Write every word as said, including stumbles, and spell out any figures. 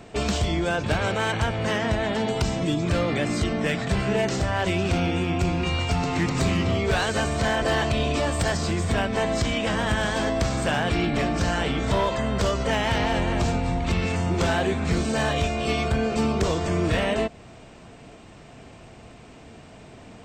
日は黙って見逃してくれたり、口には出さない優しさたちがさりげない温度で悪くない気分をくれる。